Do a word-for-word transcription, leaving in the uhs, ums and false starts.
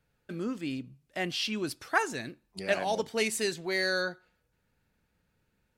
the movie, and she was present yeah, at all the places where